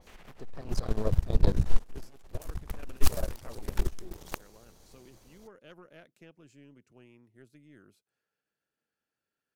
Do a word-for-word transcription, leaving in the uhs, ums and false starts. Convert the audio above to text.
It depends on what kind of... It's water contamination yeah, in North Carolina. So if you were ever at Camp Lejeune between, here's the years,